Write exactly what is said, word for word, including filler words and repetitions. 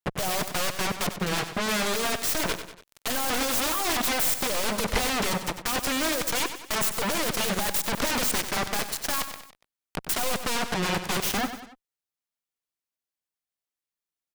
communication